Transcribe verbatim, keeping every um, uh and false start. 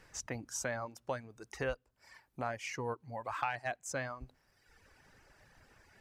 Distinct sounds playing with the tip. Nice short, more of a hi-hat sound.